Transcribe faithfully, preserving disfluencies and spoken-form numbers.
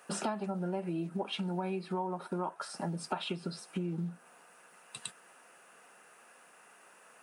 standing on the levee, watching the waves roll off the rocks and the splashes of spume.